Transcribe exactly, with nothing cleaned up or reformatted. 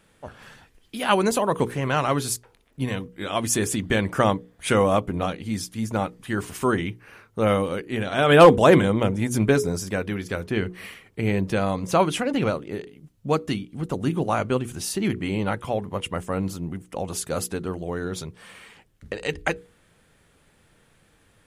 Yeah, when this article came out, I was just, you know, obviously I see Ben Crump show up, and not, he's he's not here for free. So, you know, I mean, I don't blame him. I mean, he's in business. He's got to do what he's got to do. And um, so I was trying to think about what the what the legal liability for the city would be, and I called a bunch of my friends, and we've all discussed it. They're lawyers, and, and, and I,